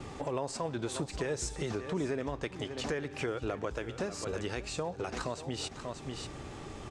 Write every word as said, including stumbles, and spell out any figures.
l'ensemble des dessous de caisse et de tous les éléments techniques, tels que la boîte à vitesse, la direction, la transmission. transmission.